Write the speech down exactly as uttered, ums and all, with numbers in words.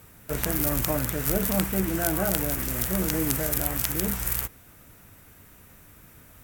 percent non-conscious. Conscious, you know,